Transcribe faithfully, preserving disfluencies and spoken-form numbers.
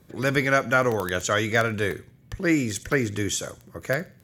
living it up dot org. That's all you got to do. Please, please do so, okay?